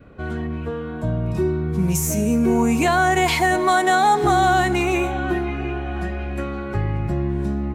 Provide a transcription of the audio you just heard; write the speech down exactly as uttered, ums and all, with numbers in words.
Misimu ya rehema na amani,